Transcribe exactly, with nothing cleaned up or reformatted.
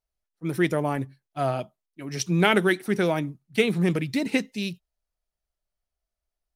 from the free throw line. Uh, you know, just not a great free throw line game from him, but he did hit the